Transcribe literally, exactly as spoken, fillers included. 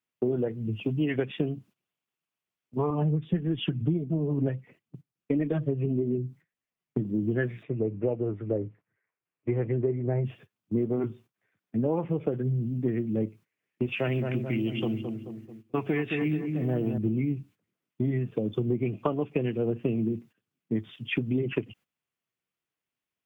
So like there should be reduction. Well, I would say there should be, you know, like Canada having the United States like brothers, like they having very nice neighbors, and all of a sudden they like he's trying to create some some conspiracy, and I believe he is also making fun of Canada by saying that it should be a